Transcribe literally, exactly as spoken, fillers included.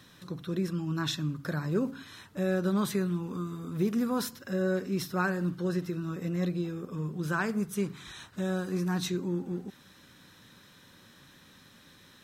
turizma u našem kraju, donosi jednu vidljivost i stvara jednu pozitivnu energiju u zajednici i znači u, u